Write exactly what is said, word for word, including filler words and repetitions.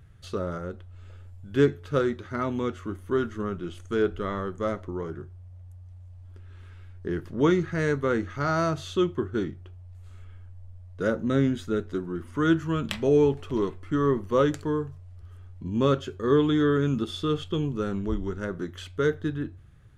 side dictate how much refrigerant is fed to our evaporator. If we have a high superheat, that means that the refrigerant boiled to a pure vapor much earlier in the system than we would have expected it.